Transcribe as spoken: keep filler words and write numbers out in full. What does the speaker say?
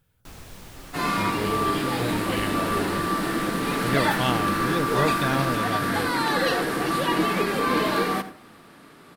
They were fine. They either broke down or they got hit.